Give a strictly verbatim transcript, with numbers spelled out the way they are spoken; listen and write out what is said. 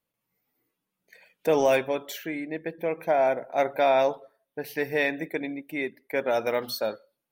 Dylai fod tri neu bedwar car ar gael, felly hen ddigon i ni gyd gyrraedd yr amser.